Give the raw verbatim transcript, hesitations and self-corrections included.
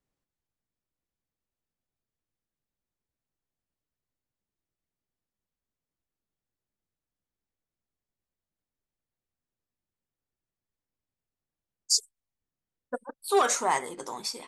做出来的一个东西。